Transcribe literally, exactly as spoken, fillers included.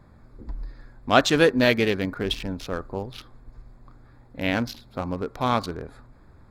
Much of it negative in Christian circles, and some of it positive.